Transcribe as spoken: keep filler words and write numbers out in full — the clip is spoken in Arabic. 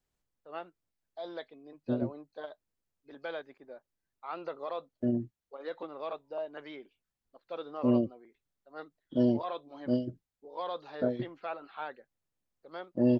تمام. قال لك ان انت مم. لو انت بالبلدي كده عندك غرض، مم. وليكن الغرض ده نبيل، نفترض انه غرض مم. نبيل، تمام، مم. وغرض مم. مهم، وغرض أيوة. هيحيم فعلا حاجه، تمام. مم.